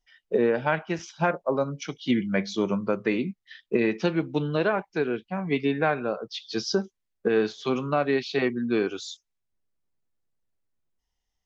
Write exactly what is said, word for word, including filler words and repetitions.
E, herkes her alanı çok iyi bilmek zorunda değil. E, tabii bunları aktarırken velilerle açıkçası e, sorunlar yaşayabiliyoruz.